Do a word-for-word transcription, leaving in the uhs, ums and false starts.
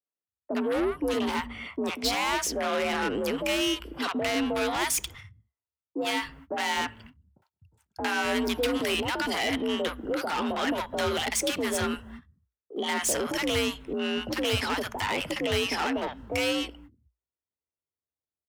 như là nhạc jazz, rồi uh, những cái hộp đêm burlesque nha. Yeah. Và uh, nhìn chung thì nó có thể được rút gọn bởi một từ là escapism, là sự thoát ly, thoát ly khỏi thực tại, thoát ly khỏi một cái